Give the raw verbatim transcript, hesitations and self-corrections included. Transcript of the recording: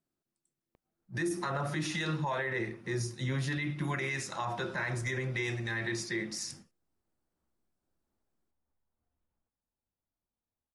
This unofficial holiday is usually two days after Thanksgiving Day in the United States.